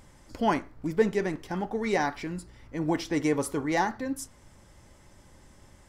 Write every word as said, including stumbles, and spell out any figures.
Point, we've been given chemical reactions in which they gave us the reactants